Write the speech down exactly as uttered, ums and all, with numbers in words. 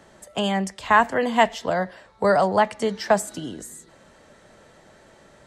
and Catherine Hetchler were elected trustees.